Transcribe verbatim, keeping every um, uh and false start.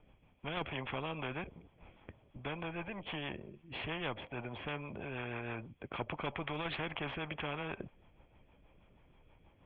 Ne yapayım falan dedi. Ben de dedim ki şey yap dedim, sen e, kapı kapı dolaş, herkese bir tane